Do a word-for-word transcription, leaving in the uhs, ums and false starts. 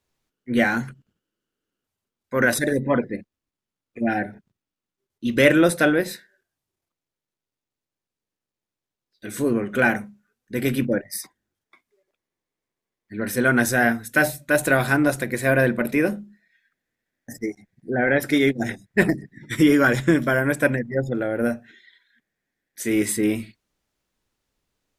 Ya, por hacer deporte, claro. Y verlos tal vez, el fútbol, claro. ¿De qué equipo eres? El Barcelona, o sea, ¿estás, estás trabajando hasta que sea hora del partido? Sí, la verdad es que yo igual, yo igual, para no estar nervioso, la verdad. Sí, sí.